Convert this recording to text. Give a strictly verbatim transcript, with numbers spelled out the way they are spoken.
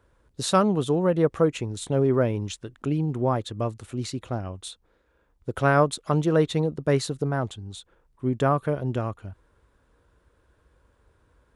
The sun was already approaching the snowy range that gleamed white above the fleecy clouds. The clouds, undulating at the base of the mountains, grew darker and darker.